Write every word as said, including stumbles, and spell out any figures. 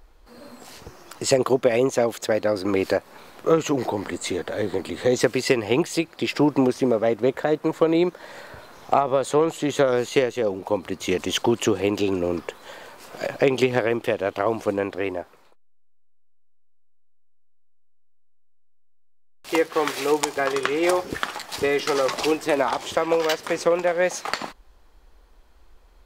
Ist ein Gruppe eins auf zweitausend Meter. Das ist unkompliziert eigentlich. Er ist ein bisschen hängsig, die Stuten muss immer weit weghalten von ihm. Aber sonst ist er sehr, sehr unkompliziert, ist gut zu handeln und eigentlich ein Rennpferd, ein Traum von einem Trainer. Hier kommt Noble Galileo, der ist schon aufgrund seiner Abstammung was Besonderes.